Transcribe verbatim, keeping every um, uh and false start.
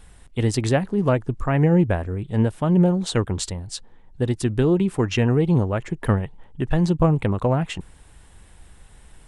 It is exactly like the primary battery in the fundamental circumstance that its ability for generating electric current depends upon chemical action.